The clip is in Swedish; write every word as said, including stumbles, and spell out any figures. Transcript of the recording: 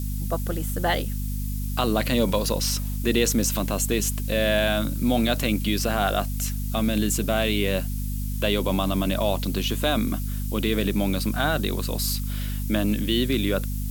jobba på Liseberg? Alla kan jobba hos oss. Det är det som är så fantastiskt. Eh, många tänker ju så här att ja, men Liseberg, är, där jobbar man när man är arton till tjugofem. Och det är väldigt många som är det hos oss. Men vi vill ju att